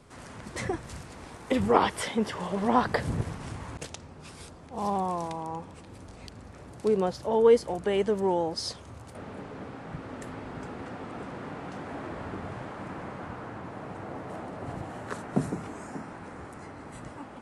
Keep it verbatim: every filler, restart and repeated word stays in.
It rots into a rock. Aww. We must always obey the rules.